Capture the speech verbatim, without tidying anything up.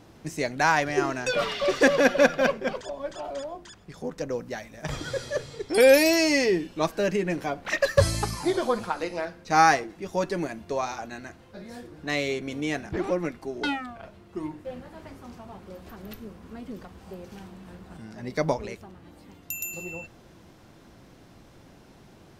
มีเสียงได้ไม่เอานะพี่โคตรกระโดดใหญ่เลยเฮ้ยล็อบสเตอร์ที่หนึ่งครับพี่เป็นคนขาเล็กนะใช่พี่โคตรจะเหมือนตัวนั้นนะในมินเนี่ยนอ่ะพี่โคตรเหมือนกูกูเดนก็จะเป็นทรงกระบอกเล็กค่ะไม่ถึงไม่ถึงกับเดนมากอันนี้กระบอกเล็ก